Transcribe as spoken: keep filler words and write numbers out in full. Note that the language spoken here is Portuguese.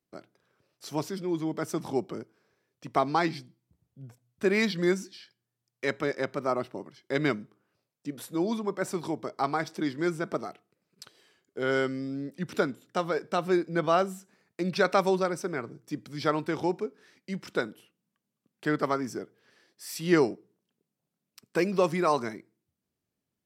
Se vocês não usam uma peça de roupa, tipo, há mais de três meses, é para é para dar aos pobres. É mesmo. Tipo, se não usam uma peça de roupa há mais de três meses, é para dar. Um, e, portanto, estava na base em que já estava a usar essa merda. Tipo, de já não ter roupa. E, portanto, o que eu estava a dizer? Se eu tenho de ouvir alguém